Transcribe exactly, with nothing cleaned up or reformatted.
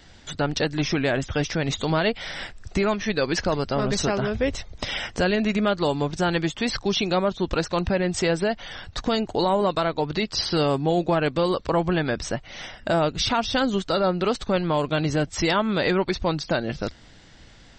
დამჭედლიშვილი არის დღეს ჩვენი სტუმარი. დილამშვიდობის ქალბატონო მოგესალმებით. ძალიან დიდი მადლობა მობრძანებისთვის. გუშინ გამართულ პრესკონფერენციაზე თქვენ კვლავ ლაპარაკობდით მოუგვარებელ პრობლემებზე. შარშან ზუსტად ამ დროს თქვენმა ორგანიზაციამ ევროპის ფონდთან ერთად